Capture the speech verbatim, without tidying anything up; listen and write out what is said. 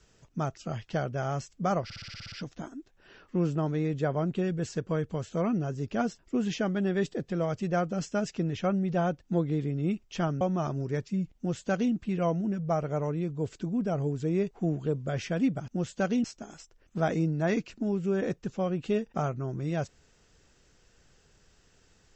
مطرح کرده است براش شفتند. روزنامه جوان که به سپاه پاسداران نزدیک است روز شنبه نوشت اطلاعاتی در دست است که نشان می‌دهد موگرینی چند مأموریتی مستقیم پیرامون برقراری گفتگو در حوزه حقوق بشری بست مستقیم است و این نه یک موضوع اتفاقی که برنامه‌ای است.